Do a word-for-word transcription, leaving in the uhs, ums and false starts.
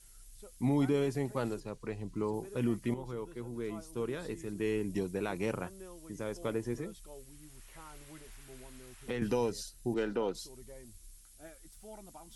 Muy de vez en cuando, o sea, por ejemplo, el último juego que jugué de historia es el del Dios de la Guerra. ¿Sí sabes cuál es ese? El dos jugué el dos.